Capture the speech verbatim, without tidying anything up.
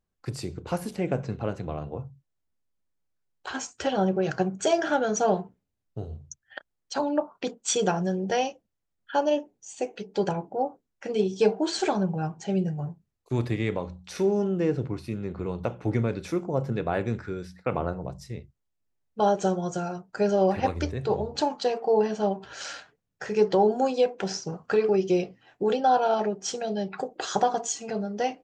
그치. 그 파스텔 같은 파란색 말하는 거야? 파스텔은 아니고 약간 쨍하면서 어. 청록빛이 나는데 하늘색 빛도 나고 근데 이게 호수라는 거야. 재밌는 건. 그거 되게 막 추운 데서 볼 수 있는 그런 딱 보기만 해도 추울 것 같은데 맑은 그 색깔 말하는 거 맞지? 맞아, 맞아. 그래서 대박인데? 햇빛도 어. 엄청 쬐고 해서 그게 너무 예뻤어. 그리고 이게 우리나라로 치면은 꼭 바다같이 생겼는데